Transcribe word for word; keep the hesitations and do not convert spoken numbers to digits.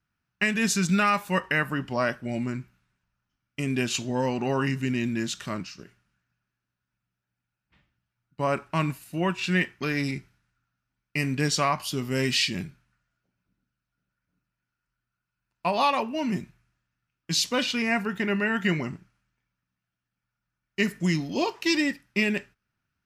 And this is not for every Black woman in this world or even in this country. But unfortunately, in this observation, a lot of women, especially African American women, if we look at it in